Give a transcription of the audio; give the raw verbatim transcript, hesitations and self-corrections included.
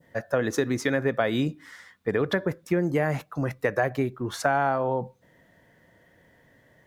establecer visiones de país, pero otra cuestión ya es como este ataque cruzado